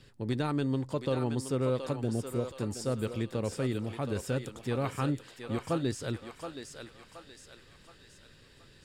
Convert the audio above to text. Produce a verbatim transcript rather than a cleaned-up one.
وبدعم من قطر ومصر قدمت في وقت سابق لطرفي المحادثات اقتراحا يقلص